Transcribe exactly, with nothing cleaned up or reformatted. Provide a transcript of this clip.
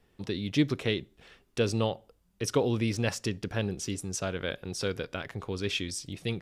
that you duplicate does not, it's got all of these nested dependencies inside of it, and so that that can cause issues. You think